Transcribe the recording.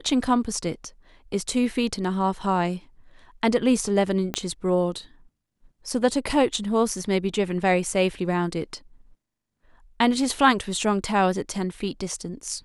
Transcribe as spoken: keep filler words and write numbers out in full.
which encompassed it, is two feet and a half high, and at least eleven inches broad, so that a coach and horses may be driven very safely round it, and it is flanked with strong towers at ten feet distance.